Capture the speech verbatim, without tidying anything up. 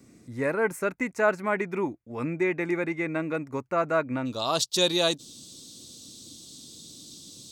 ಎರಡ್ ಸರ್ತಿ ಚಾರ್ಜ್ ಮಾಡಿದ್ರೂ ಒಂದೇ ಡೆಲಿವರಿಗೆ ನಂಗ್ ಅಂತ್ ಗೊತ್ತಾದಾಗ್ ನಂಗ್ ಆಶ್ಚರ್ಯ ಆಯ್ತು.